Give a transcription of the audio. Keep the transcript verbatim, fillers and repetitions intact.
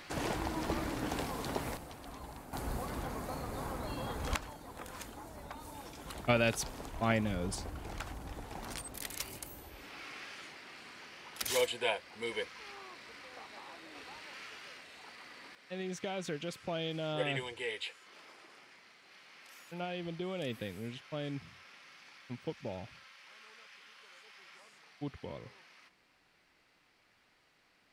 Oh, that's my nose. Roger that. Moving. And these guys are just playing. Uh, Ready to engage. They're not even doing anything. They're just playing some football. Football.